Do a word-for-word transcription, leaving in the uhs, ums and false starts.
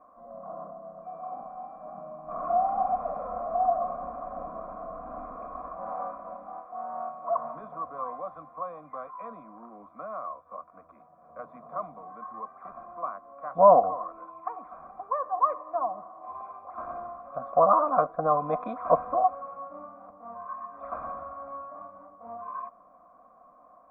Mizrabil wasn't playing by any rules now, thought Mickey, as he tumbled into a pitch-black castle corridor. Hey, where'd the lights go? That's what I'd like to know, Mickey. Of course.